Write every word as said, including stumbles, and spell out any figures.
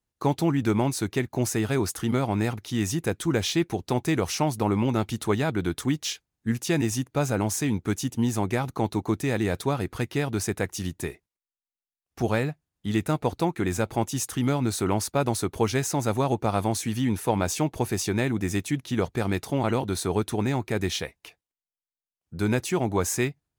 Quand on lui demande ce qu'elle conseillerait aux streamers en herbe qui hésitent à tout lâcher pour tenter leur chance dans le monde impitoyable de Twitch, Ultia n'hésite pas à lancer une petite mise en garde quant au côté aléatoire et précaire de cette activité. Pour elle, il est important que les apprentis streamers ne se lancent pas dans ce projet sans avoir auparavant suivi une formation professionnelle ou des études qui leur permettront alors de se retourner en cas d'échec. De nature angoissée,